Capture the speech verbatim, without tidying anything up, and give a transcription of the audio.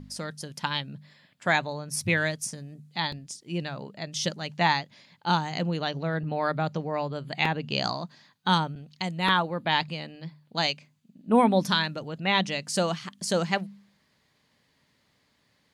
sorts of time travel and spirits and, and you know, and shit like that. Uh, and we, like, learned more about the world of Abigail. Um, and now we're back in, like, normal time, but with magic. So, so have...